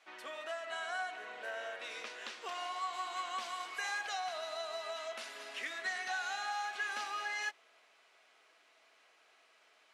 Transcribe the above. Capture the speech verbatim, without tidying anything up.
돌아가는 날이 온데도 그대가